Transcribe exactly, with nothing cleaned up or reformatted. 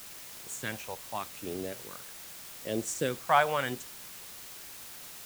central clock gene network. And so C R Y one and